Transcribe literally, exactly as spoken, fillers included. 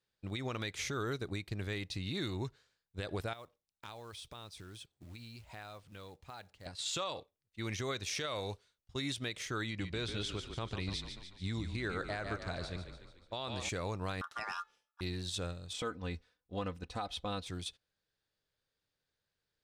And we want to make sure that we convey to you that without our sponsors, we have no podcast. So if you enjoy the show, please make sure you do, you business, do business with, with companies, companies you hear advertising, advertising on the show. And Ryan is uh, certainly one of the top sponsors.